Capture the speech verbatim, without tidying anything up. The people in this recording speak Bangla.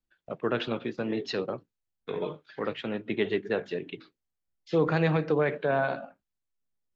প্রোডাকশন অফিসার নিচ্ছে ওরা। তো প্রোডাকশনের দিকে যেতে যাচ্ছে আর কি। তো ওখানে হয়তো বা একটা